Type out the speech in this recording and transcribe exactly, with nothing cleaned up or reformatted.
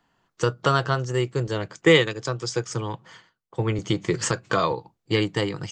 雑多な感じで行くんじゃなくて、なんかちゃんとしたその、コミュニティというかサッカーをやりたいような